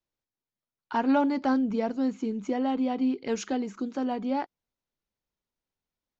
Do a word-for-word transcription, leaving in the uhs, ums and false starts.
Arlo honetan diharduen zientzialariari euskal hizkuntzalaria esaten zaio.